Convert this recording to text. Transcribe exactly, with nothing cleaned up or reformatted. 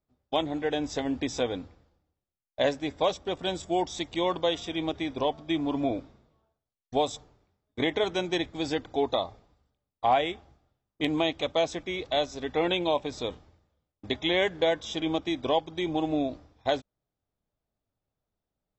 one hundred seventy-seven. As the first preference vote secured by Shrimati Draupadi Murmu was greater than the requisite quota, I, in my capacity as returning officer, declared that Shrimati Draupadi Murmu has